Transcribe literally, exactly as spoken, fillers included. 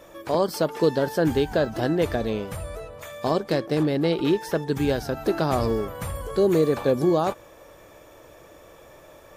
और सबको दर्शन देकर धन्य करें। और कहते हैं मैंने एक शब्द भी असत्य कहा हो तो मेरे प्रभु आप